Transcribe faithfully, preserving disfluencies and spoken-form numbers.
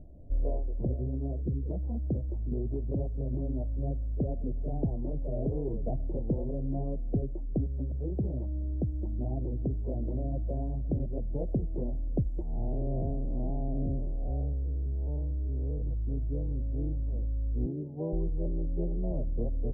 Одиноким космосе люди брошены на смерть, вряд ли кому-то удастся вовремя успеть. Ищем жизни на других планетах, не заботимся. Сегодняшний день из жизни, и его уже не вернуть. Просто